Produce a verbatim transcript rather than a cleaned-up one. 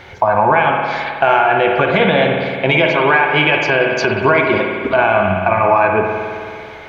final round, uh, and they put him in, and he got to wrap, he got to, to break it. Um, I don't know why, but